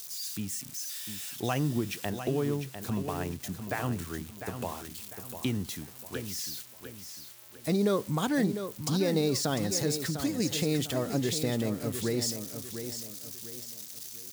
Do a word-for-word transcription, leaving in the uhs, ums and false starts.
species. Language and oil combine to boundary the body into race. And you know, modern you know, D N A science has completely changed our understanding of race.